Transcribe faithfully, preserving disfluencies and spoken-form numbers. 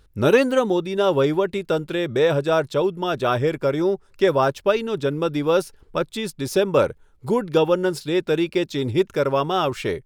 નરેન્દ્ર મોદીના વહીવટીતંત્રે બે હજાર ચૌદમાં જાહેર કર્યું કે વાજપેયીનો જન્મદિવસ પચ્ચીસ ડિસેમ્બર ગુડ ગવર્નન્સ ડે તરીકે ચિહ્નિત કરવામાં આવશે.